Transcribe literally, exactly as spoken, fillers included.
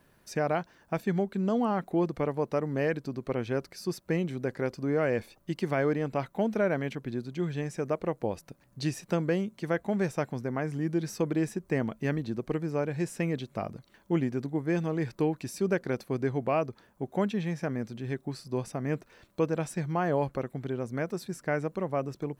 Ceará afirmou que não há acordo para votar o mérito do projeto que suspende o decreto do I O F e que vai orientar contrariamente ao pedido de urgência da proposta. Disse também que vai conversar com os demais líderes sobre esse tema e a medida provisória recém-editada. O líder do governo alertou que, se o decreto for derrubado, o contingenciamento de recursos do orçamento poderá ser maior para cumprir as metas fiscais aprovadas pelo